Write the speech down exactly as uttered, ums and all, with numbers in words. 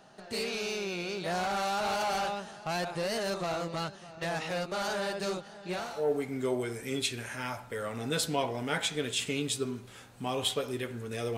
Or we can go with an inch and a half barrel. And on this model, I'm actually going to change the model slightly different from the other one.